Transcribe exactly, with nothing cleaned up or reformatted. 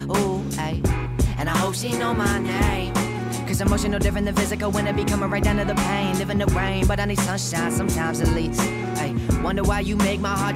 Ooh, ayy. And I hope she know my name. Cause emotional different than physical when it be coming right down to the pain. Living the rain, but I need sunshine sometimes at least. Ay, wonder why you make my heart